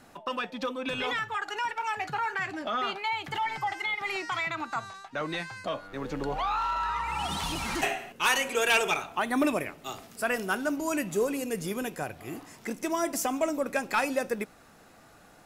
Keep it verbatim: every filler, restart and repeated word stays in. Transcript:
മൊത്തം പറ്റിച്ചൊന്നുമില്ലല്ലോ. പിന്നെ ഇത്ര മൊത്തം ആരെങ്കിലും ഒരാൾ പറ. നമ്മൾ പറയാം സാറേ, നല്ലപോലെ ജോലി ചെയ്യുന്ന ജീവനക്കാർക്ക് കൃത്യമായിട്ട് ശമ്പളം കൊടുക്കാൻ കായില്ലാത്ത